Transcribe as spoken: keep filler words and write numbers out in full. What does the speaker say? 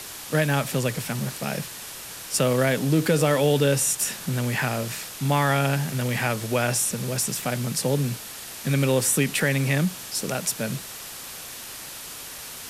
right now it feels like a family of five. So, right, Luca's our oldest, and then we have Mara, and then we have Wes, and Wes is five months old and in the middle of sleep training him. So that's been